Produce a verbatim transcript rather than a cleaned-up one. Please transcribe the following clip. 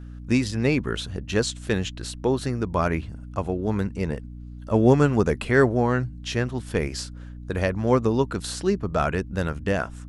These neighbors had just finished disposing the body of a woman in it, a woman with a careworn, gentle face that had more the look of sleep about it than of death.